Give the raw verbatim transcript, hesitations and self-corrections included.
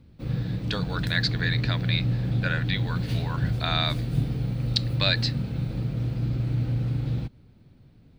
dirt work and excavating company that I do work for. Um, but